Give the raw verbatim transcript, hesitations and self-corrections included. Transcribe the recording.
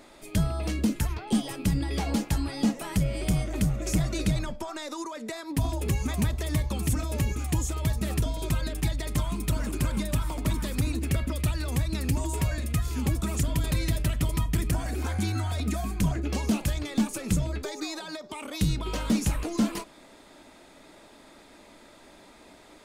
Y la gana la matamos en la pared. Si el D J no pone duro el dembow, métele con flow. Tú sabes de todo, dale, pierde el control. Nos llevamos veinte mil para explotarlos en el mall. Un crossover y de tres como Chris Paul. Aquí no hay John Paul. Móntate en el ascensor, baby, dale pa' arriba y sacude.